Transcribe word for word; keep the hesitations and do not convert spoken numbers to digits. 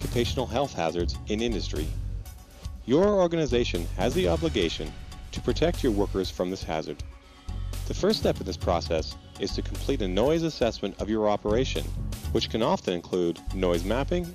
occupational health hazards in industry. Your organization has the obligation to protect your workers from this hazard. The first step in this process is to complete a noise assessment of your operation, which can often include noise mapping